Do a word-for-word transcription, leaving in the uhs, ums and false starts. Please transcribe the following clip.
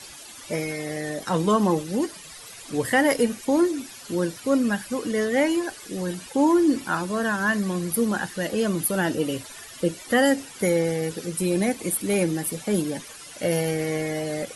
آه الله موجود وخلق الكون، والكون مخلوق لغاية، والكون عبارة عن منظومة أخلاقية من صنع الإله. الثلاث ديانات إسلام، مسيحية،